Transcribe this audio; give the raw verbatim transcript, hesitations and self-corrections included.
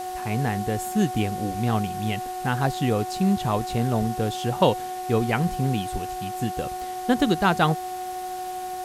台南的四点五庙里面，那它是由清朝乾隆的时候由杨廷礼所题字的。那这个大丈